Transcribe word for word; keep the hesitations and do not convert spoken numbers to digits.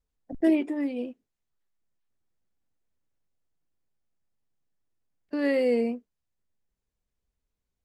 对对对。